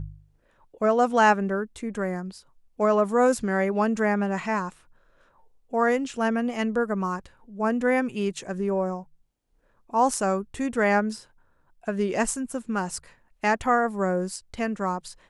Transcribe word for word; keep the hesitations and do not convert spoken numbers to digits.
oil of lavender, two drams, oil of rosemary, one dram and a half, orange, lemon, and bergamot, one dram each of the oil. Also, two drams of the essence of musk, attar of rose, ten drops,